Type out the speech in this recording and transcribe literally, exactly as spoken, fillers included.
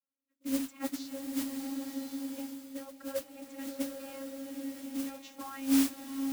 Intention, no good intention, you're trying.